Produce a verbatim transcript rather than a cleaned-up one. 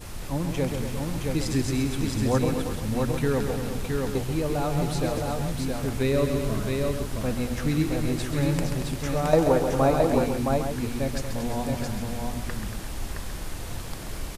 own judgment, his disease was mortal, more curable, curable. He allowed himself to be prevailed, prevailed by the entreaty of his friends to try what might be, might be next to long term.